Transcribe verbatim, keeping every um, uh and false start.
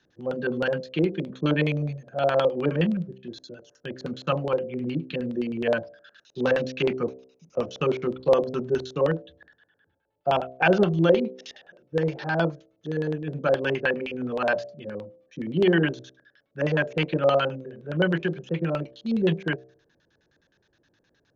London landscape, including uh, women, which is, uh, makes them somewhat unique in the uh, landscape of, of social clubs of this sort. Uh, as of late, they have, uh, and by late I mean in the last you know few years, they have taken on, the membership has taken on a keen interest